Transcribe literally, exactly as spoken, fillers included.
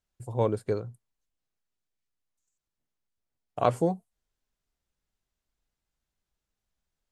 خالص كده. عارفه.